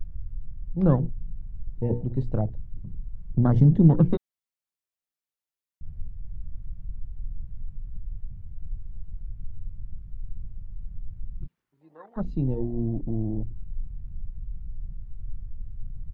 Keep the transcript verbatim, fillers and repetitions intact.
Não. É, do que se trata? Imagino que o nome. Não assim, né? O, o...